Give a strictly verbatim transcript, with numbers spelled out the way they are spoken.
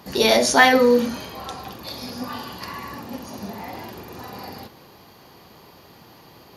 Yes, I will.